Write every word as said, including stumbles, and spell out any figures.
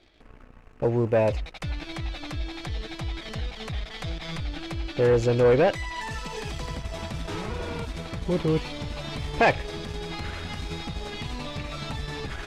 A Woobat. There is a Noibat. Woot woot. Peck.